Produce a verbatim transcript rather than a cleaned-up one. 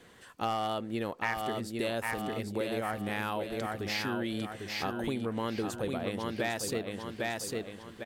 Um, you know, after his um, death know, after and, and where death they are now, they are the Shuri, uh, Queen Ramonda is played by Angela Bassett, Bassett.